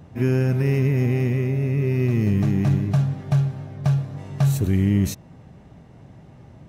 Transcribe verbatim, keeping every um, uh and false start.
Shri